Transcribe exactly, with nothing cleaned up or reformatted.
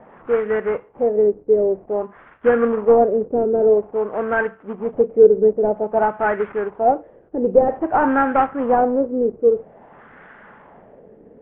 birileri çevre olsun, yanımızda olan insanlar olsun, onlar video çekiyoruz mesela, fotoğraf paylaşıyoruz falan. Hani gerçek anlamda aslında yalnız mıyız?